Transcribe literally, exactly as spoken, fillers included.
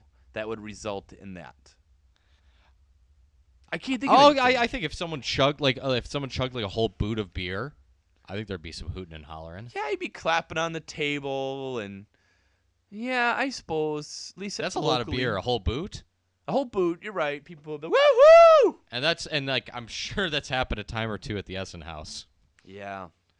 that would result in that. I can't think. Oh, of I, I think if someone chugged like uh, if someone chugged like a whole boot of beer, I think there'd be some hooting and hollering. Yeah, you'd be clapping on the table and yeah, I suppose. At least that's locally. A lot of beer. A whole boot. A whole boot. You're right. People the woo woo. And that's and like I'm sure that's happened a time or two at the Essen House. Yeah.